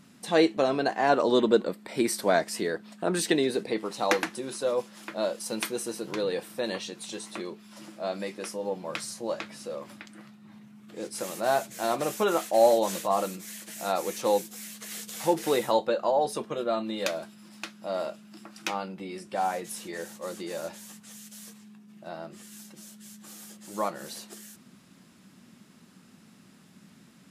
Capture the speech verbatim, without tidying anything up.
tight, but I'm going to add a little bit of paste wax here. I'm just going to use a paper towel to do so, uh, since this isn't really a finish, it's just to uh, make this a little more slick. So get some of that. And I'm going to put it all on the bottom, uh, which will hopefully help it. I'll also put it on the uh, uh, on these guides here, or the uh, um, runners.